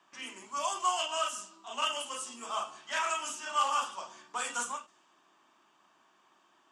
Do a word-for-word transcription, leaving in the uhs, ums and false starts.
dreaming. We all know Allah's, Allah knows what's in your heart. يَعْلَمُ السِّرَّ وَأَخْفَى. But it does not